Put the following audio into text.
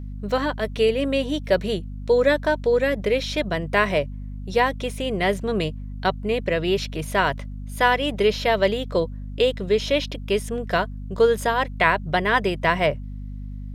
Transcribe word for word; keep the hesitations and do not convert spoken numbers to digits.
वह अकेले में ही कभी, पूरा का पूरा दृश्य बनता है, या किसी नज़्म में, अपने प्रवेश के साथ, सारी दृश्यावली को, एक विशिष्ट किस्म का, गुलज़ार टैप बना देता है।